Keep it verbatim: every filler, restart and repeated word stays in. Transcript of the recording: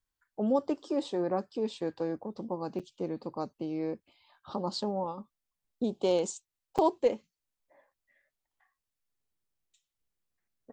表九州、裏九州という言葉ができてるとかっていう話も聞いて、通って、